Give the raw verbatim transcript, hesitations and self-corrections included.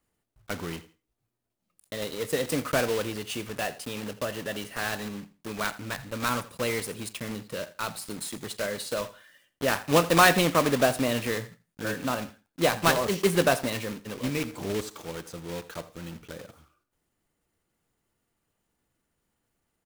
Agreed. And it's it's incredible what he's achieved with that team, the budget that he's had, and the, the amount of players that he's turned into absolute superstars. So, yeah, one, in my opinion, probably the best manager, or not. In, yeah, my, is the best manager in the world. He made Großkreuz a World Cup winning player.